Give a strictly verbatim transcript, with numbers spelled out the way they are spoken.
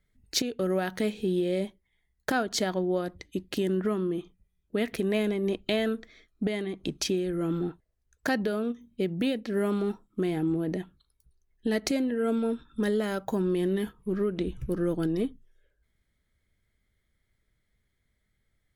ci orwakke iye ka ocako wot i kin romi wek inene ni en bene itye romo ka dong ibit romo me amuda. Latin romo ma lar kom mine Urudi oruko ni